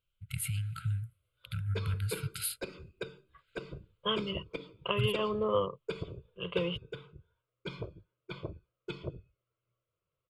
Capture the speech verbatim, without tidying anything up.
veinticinco. Toman buenas fotos. Ah, mira. Había uno, el que vi.